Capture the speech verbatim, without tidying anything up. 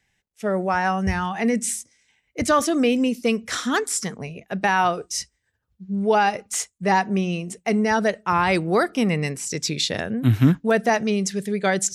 for a while now. And it's it's also made me think constantly about what that means. And now that I work in an institution, mm-hmm. what that means with regards